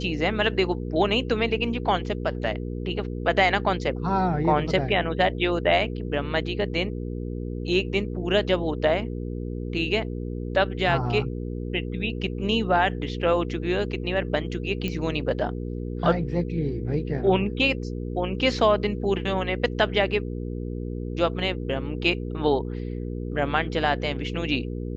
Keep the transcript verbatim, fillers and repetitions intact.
चीज है, मतलब देखो वो नहीं तुम्हें, लेकिन जो कॉन्सेप्ट पता है, ठीक है, पता है ना कॉन्सेप्ट। हाँ ये तो पता कॉन्सेप्ट के है। अनुसार जो होता है कि ब्रह्मा जी का दिन एक दिन पूरा जब होता है, ठीक है, तब जाके हाँ पृथ्वी कितनी बार डिस्ट्रॉय हो चुकी है और कितनी बार बन चुकी है किसी को नहीं पता। हाँ और एग्जैक्टली exactly, वही कह रहा हूँ मैं। उनके उनके सौ दिन पूरे होने पे तब जाके जो अपने ब्रह्म के वो ब्रह्मांड चलाते हैं विष्णु जी,